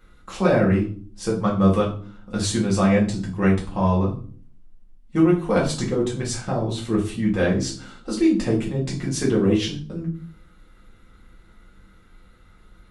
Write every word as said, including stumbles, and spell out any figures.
"Clary," said my mother, as soon as I entered the great parlour, "your request to go to Miss Howe's for a few days has been taken into consideration, and